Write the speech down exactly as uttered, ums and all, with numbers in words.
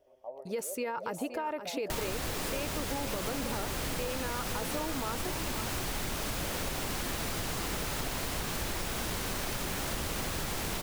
यस्य अधिकारक्षेत्रे सेतुः बबन्ध तेन असौ मास